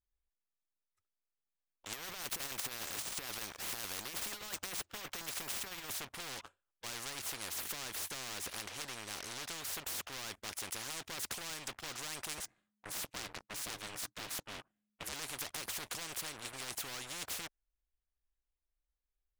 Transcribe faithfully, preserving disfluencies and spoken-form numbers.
You're about to enter a seventh heaven. If you like this pod, then you can show your support by rating us five stars and hitting that little subscribe button to help us climb the pod rankings and spread the Sevens gospel. If you're looking for extra content, you can go to our YouTube